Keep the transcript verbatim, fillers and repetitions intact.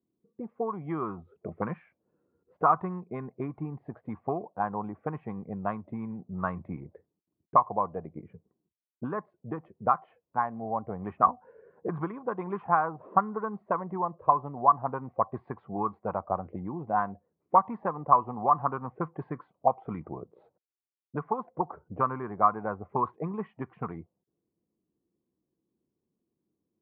fifty-four years to finish, starting in eighteen sixty-four and only finishing in nineteen ninety-eight. Talk about dedication. Let's ditch Dutch and move on to English now. It's believed that English has one hundred seventy-one thousand one hundred forty-six words that are currently used and forty-seven thousand one hundred fifty-six obsolete words. The first book generally regarded as the first English dictionary